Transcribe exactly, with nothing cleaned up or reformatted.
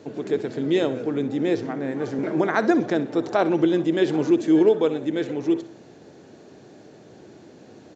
نقول ثلاثة بالمئة ونقول الاندماج معناه نجم منعدم. كان تقارنوا بالاندماج موجود في أوروبا، الاندماج موجود